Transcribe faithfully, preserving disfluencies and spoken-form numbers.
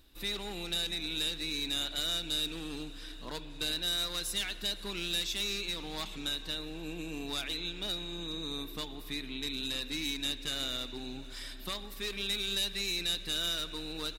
يغفرون للذين آمنوا ربنا وسعت كل شيء رحمة وعلما فاغفر للذين تابوا فاغفر للذين تابوا